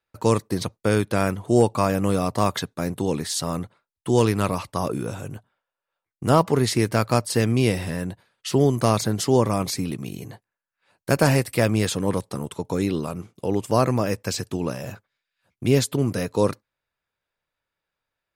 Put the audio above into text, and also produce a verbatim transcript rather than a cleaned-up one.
korttinsa pöytään, huokaa ja nojaa taaksepäin tuolissaan. Tuoli narahtaa yöhön. Naapuri siirtää katseen mieheen, suuntaa sen suoraan silmiin. Tätä hetkeä mies on odottanut koko illan, ollut varma, että se tulee. Mies tuntee korttia.